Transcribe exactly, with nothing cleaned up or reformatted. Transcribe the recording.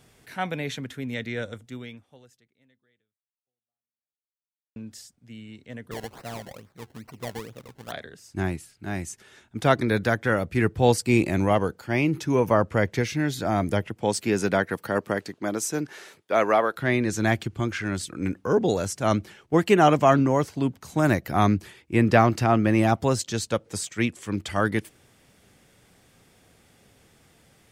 combination between the idea of doing holistic integrative and the integrative side of working together with other providers. Nice, nice. I'm talking to Doctor Peter Polsky and Robert Crane, two of our practitioners. Um, Doctor Polsky is a doctor of chiropractic medicine. Uh, Robert Crane is an acupuncturist and an herbalist um, working out of our North Loop Clinic um, in downtown Minneapolis, just up the street from Target